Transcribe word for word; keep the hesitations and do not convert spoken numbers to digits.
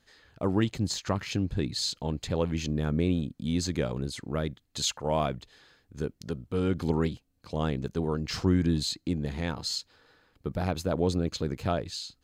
a reconstruction piece on television now many years ago, and as Ray described, the, the burglary claim that there were intruders in the house. But perhaps that wasn't actually the case.